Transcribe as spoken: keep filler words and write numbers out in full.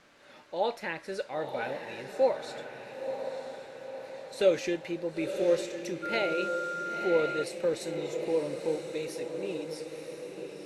All taxes are violently enforced. So should people be forced to pay for this person's quote-unquote basic needs?